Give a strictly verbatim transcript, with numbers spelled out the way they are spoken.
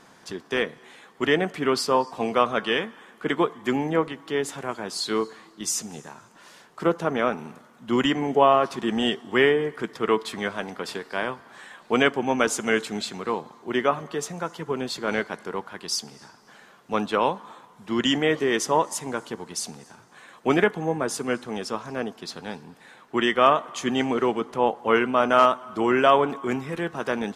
때 우리는 비로소 건강하게 그리고 능력 있게 살아갈 수 있습니다. 그렇다면 누림과 드림이 왜 그토록 중요한 것일까요? 오늘 본문 말씀을 중심으로 우리가 함께 생각해보는 시간을 갖도록 하겠습니다. 먼저 누림에 대해서 생각해 보겠습니다. 오늘의 본문 말씀을 통해서 하나님께서는 우리가 주님으로부터 얼마나 놀라운 은혜를 받았는지